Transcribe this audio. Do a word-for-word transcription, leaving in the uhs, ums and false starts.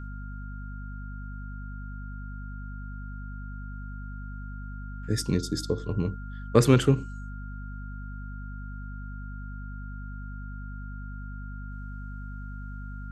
Wer ist denn jetzt ist drauf nochmal? Was meinst du?